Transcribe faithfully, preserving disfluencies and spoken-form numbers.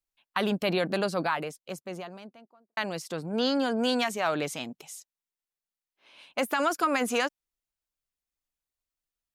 al interior de los hogares, especialmente en contra de nuestros niños, niñas y adolescentes. Estamos convencidos